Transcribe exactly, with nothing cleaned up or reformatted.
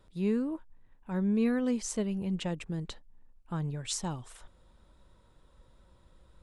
You are merely sitting in judgment on yourself.